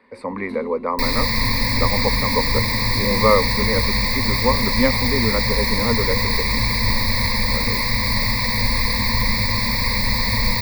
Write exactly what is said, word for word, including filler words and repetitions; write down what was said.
L'Assemblée et la loi Darmanin, ça renforce encore ça, où on va donner la possibilité de voir le bien fondé de l'intérêt général de l'associatif.